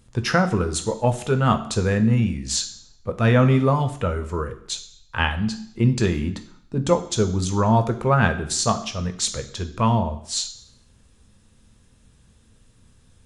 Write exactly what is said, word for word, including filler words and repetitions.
The travellers were often up to their knees, but they only laughed over it, and, indeed, the doctor was rather glad of such unexpected baths.